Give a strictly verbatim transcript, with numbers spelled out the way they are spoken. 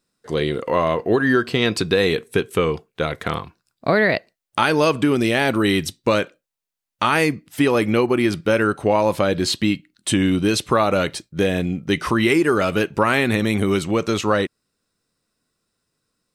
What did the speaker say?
Uh, order your can today at fitfo dot com. Order it. I love doing the ad reads, but I feel like nobody is better qualified to speak to this product than the creator of it, Brian Hemming, who is with us right